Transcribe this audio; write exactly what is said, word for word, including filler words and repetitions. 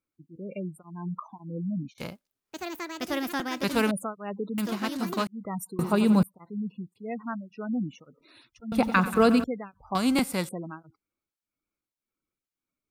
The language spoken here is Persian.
دیگه الزاماً کامل نمیشه. به طور مثال باید به طور مثال باید بدونیم که حتی گاهی دستورهای مستقیم هیتلر هم اجرا نمیشد، چون که افرادی که در پایین سلسله مراتب